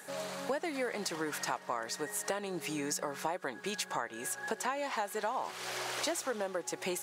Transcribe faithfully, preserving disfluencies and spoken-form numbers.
Whether you're into rooftop bars with stunning views or vibrant beach parties, Pattaya has it all. Just remember to pace